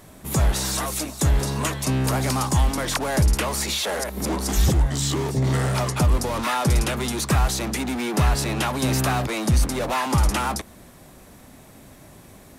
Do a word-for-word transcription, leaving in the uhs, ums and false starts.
Rockin' my own merch, wear a ghosty shirt. What the fuck is up now? Hoverboard mobbing, never use caution. P D B watching, now we ain't stopping. Used to be a Walmart mob.